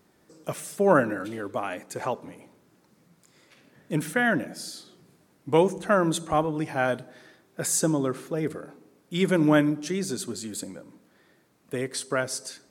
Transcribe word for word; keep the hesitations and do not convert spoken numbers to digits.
a foreigner nearby to help me. In fairness, both terms probably had a similar flavor. Even when Jesus was using them, they expressed